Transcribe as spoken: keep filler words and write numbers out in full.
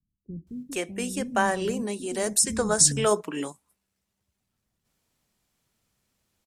και πήγε πάλι να γυρέψει το Βασιλόπουλο.